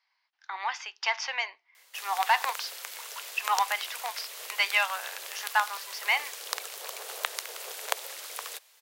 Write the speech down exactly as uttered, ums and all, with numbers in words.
Un mois, c'est quatre semaines. Je me rends pas compte. Je me rends pas du tout compte. D'ailleurs, euh, je pars dans une semaine.